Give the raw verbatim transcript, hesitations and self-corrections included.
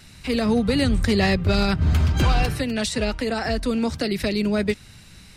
له بالانقلاب. وفي النشر قراءات مختلفة لنواب